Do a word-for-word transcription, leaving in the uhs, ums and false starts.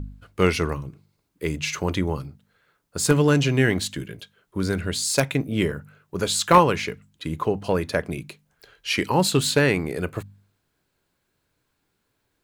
Bergeron, age twenty-one, a civil engineering student who was in her second year with a scholarship to École Polytechnique. She also sang in a